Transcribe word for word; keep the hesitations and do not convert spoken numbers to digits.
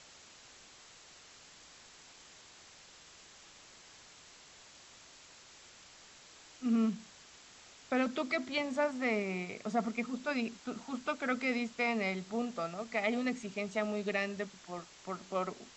Ujú. Pero tú qué piensas de, o sea, porque justo, di- tú- justo creo que diste en el punto, ¿no? Que hay una exigencia muy grande por, por, por